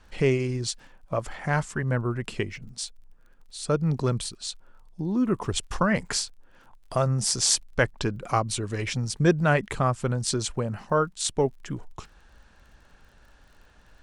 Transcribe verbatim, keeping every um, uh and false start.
haze of half-remembered occasions, sudden glimpses, ludicrous pranks, unsuspected observations, midnight confidences when heart spoke to